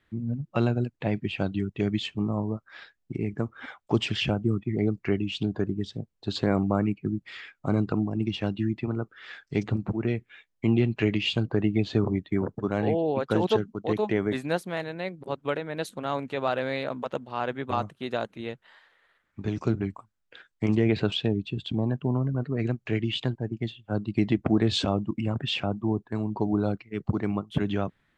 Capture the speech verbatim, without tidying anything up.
मतलब अलग अलग टाइप की शादी होती है, अभी सुना होगा। ये एकदम कुछ शादी होती है एकदम ट्रेडिशनल तरीके से, जैसे अंबानी की भी, अनंत अंबानी की शादी हुई थी, मतलब एकदम पूरे इंडियन ट्रेडिशनल तरीके से हुई थी, वो पुराने ओ अच्छा, वो तो कल्चर को वो तो देखते हुए। बिजनेसमैन है ना, एक बहुत बड़े, मैंने सुना उनके बारे में, अब मतलब बाहर भी हाँ, बात की जाती है। बिल्कुल बिल्कुल। इंडिया के सबसे रिचेस्ट मैंने तो, उन्होंने मतलब एकदम ट्रेडिशनल तरीके से शादी की थी, पूरे साधु यहाँ पे साधु होते हैं, उनको बुला के पूरे मंत्र जाप